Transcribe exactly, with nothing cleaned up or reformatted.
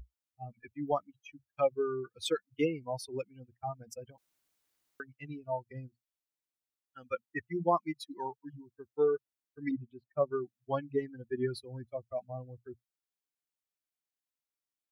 Um, if you want me to cover a certain game, also let me know in the comments. I don't bring any and all games. Um, but if you want me to, or, or you would prefer for me to just cover one game in a video, so only talk about Modern Warfare